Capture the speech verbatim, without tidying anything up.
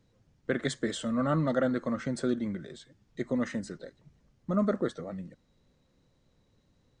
perché spesso non hanno una grande conoscenza dell'inglese e conoscenze tecniche, ma non per questo vanno ignorati.